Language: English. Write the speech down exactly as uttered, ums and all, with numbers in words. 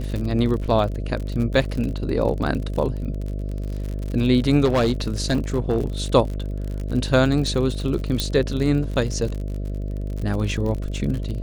anything, and he replied the captain beckoned to the old man to follow him, then leading the way to the central hall, stopped, and turning so as to look him steadily in the face, said, "Now is your opportunity.